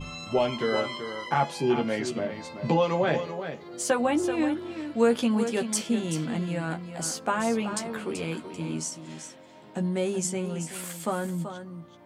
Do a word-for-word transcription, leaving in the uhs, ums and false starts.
wonder, wonder absolute, absolute amazement, amazement, blown away. Blown away. So when so you're when working with working your team with your and you're and aspiring, aspiring to create, to create these amazingly fun, fun